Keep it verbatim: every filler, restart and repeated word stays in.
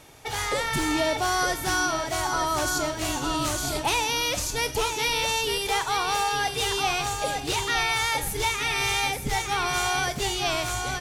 توی بازار عاشقی عشق تو غیر عادیه، یه اصل اعتقادیه.